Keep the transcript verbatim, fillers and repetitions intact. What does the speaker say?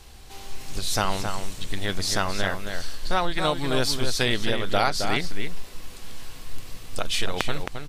the sound, sound. You can hear the sound there. there. So now we can now open we can this with, say, if you have Audacity. That should open. open.